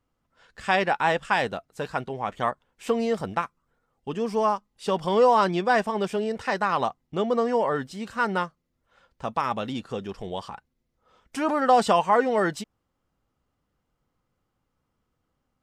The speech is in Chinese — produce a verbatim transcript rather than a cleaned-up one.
开着 iPad 在看动画片，声音很大。我就说，小朋友啊，你外放的声音太大了，能不能用耳机看呢？他爸爸立刻就冲我喊，知不知道小孩用耳机